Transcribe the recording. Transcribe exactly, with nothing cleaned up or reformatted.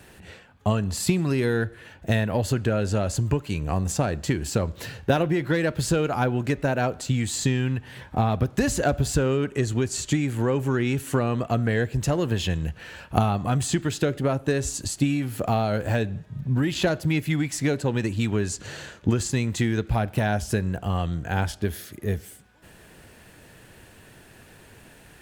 unseemlier, and also does uh, some booking on the side too. So that'll be a great episode. I will get that out to you soon. Uh, but this episode is with Steve Rovery from American Television. Um, I'm super stoked about this. Steve uh, had reached out to me a few weeks ago, told me that he was listening to the podcast, and um, asked if if